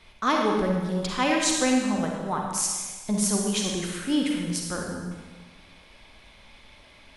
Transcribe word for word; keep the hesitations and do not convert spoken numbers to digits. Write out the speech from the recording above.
I will bring the entire spring home at once, and so we shall be freed from this burden.